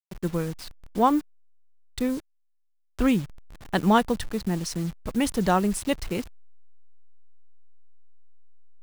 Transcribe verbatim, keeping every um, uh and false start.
the words one, two, three, and Michael took his medicine, but Mister Darling slipped his